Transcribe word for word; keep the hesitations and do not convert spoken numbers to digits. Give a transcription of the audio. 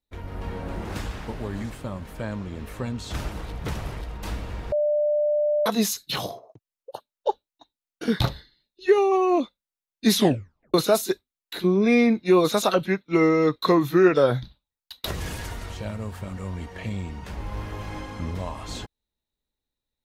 But where you found family and friends. This yo, yo, ils sont. Oh, ça c'est clean. Yo, ça ça aurait pu être le cover là. Shadow found only pain and loss.